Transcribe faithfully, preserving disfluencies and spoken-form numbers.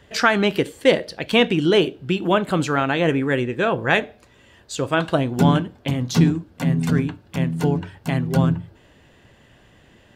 Try and make it fit. I can't be late. Beat one comes around, I gotta be ready to go, right? So if I'm playing one and two and three and four and one